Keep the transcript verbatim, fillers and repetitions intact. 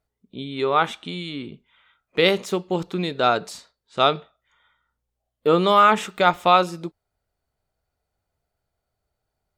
E eu acho que perde oportunidades, sabe? Eu não acho que a fase do